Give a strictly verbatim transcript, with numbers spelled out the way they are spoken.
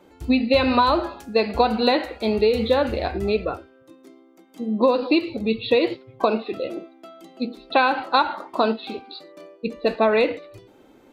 With their mouths, the godless endanger their neighbor. Gossip betrays confidence. It stirs up conflict. It separates